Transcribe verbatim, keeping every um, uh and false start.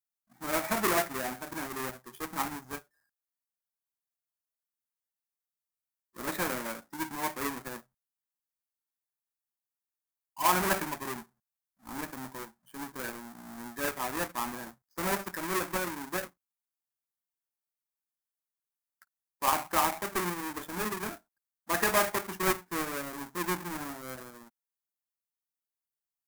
انا بحب الاكل يعني بحب نعمل ايه انت شايفنا عامل ازاي يا باشا تيجي تنور في اي مكان اه انا اعمل لك المكرونه اعمل لك المكرونه عشان انت جاي في عادية فاعملها لك بس انا بس اكمل لك بقى الباقي وقعدت هتحط البشاميل ده بعد كده بقى تحط شويه آه، من فوق جبنه